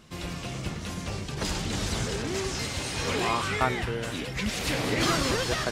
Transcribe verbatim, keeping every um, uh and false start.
Makan tuh ya.